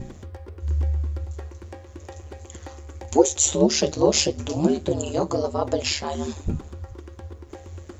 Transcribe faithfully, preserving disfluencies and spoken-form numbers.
Пусть слушать лошадь думает, у нее голова большая.